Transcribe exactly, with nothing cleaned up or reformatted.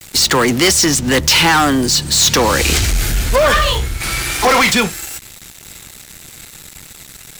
story. This is the town's story. Lord, what do we do?